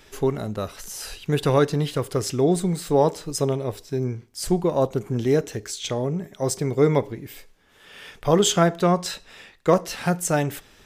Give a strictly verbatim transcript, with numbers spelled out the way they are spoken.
Telefonandacht. Ich möchte heute nicht auf das Losungswort, sondern auf den zugeordneten Lehrtext schauen aus dem Römerbrief. Paulus schreibt dort: Gott hat sein